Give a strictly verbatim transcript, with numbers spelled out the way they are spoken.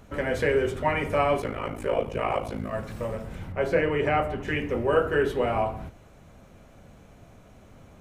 Can I say there's twenty thousand unfilled jobs in North Dakota? I say we have to treat the workers well.